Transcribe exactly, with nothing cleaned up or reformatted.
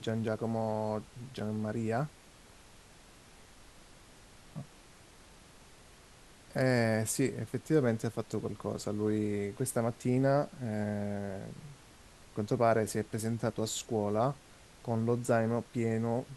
Gian Giacomo Gianmaria. Eh sì, effettivamente ha fatto qualcosa. Lui questa mattina, eh, a quanto pare, si è presentato a scuola con lo zaino pieno